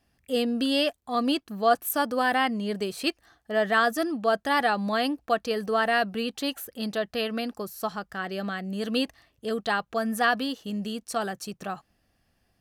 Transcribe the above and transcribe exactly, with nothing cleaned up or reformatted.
MBA Amit वत्सद्वारा निर्देशित र राजन बत्रा र मयङ्क पटेलद्वारा ब्रिट्रिक्स एन्टरटेनमेन्टको सहकार्यमा निर्मित एउटा पन्जाबी हिन्दी चलचित्र।